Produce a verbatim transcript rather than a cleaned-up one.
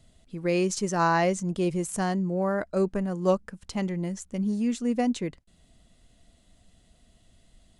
He raised his eyes and gave his son more open a look of tenderness than he usually ventured.